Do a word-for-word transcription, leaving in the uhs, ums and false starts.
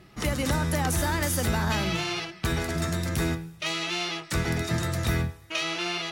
Per di notte a San Esteban.